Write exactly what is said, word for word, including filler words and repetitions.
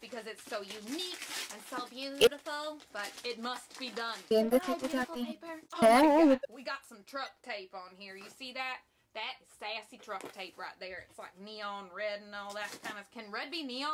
because it's so unique and so beautiful, but it must be done. Oh, beautiful paper. Oh my God, we got some truck tape on here. You see that? That is sassy truck tape right there. It's like neon red and all that kind of. Can red be neon?